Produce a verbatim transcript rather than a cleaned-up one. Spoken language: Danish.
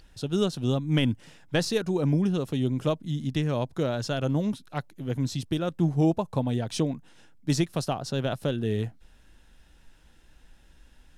så videre, så videre. Men hvad ser du af muligheder for Jürgen Klopp i, i det her opgør? Altså er der nogle, hvad kan man sige, spillere, du håber kommer i aktion? Hvis ikke fra start, så i hvert fald... Øh...